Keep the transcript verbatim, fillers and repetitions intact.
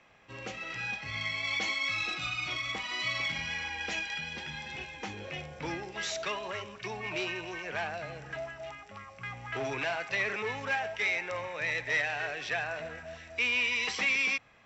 Busco en tu mirar una ternura que no he de hallar, y si